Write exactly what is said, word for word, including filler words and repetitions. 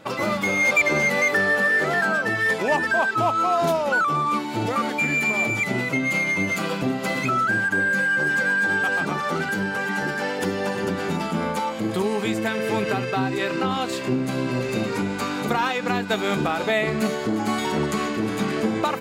Du bist ein Fund an Barrier-Notch, frei preis de un par ben.